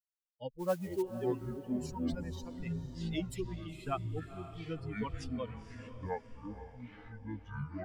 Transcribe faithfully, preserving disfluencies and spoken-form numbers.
অপরাজিত এবং নতুন সংসারের সাথে এই ছবিটি দ্য অপু ত্রিলজি গঠন করে।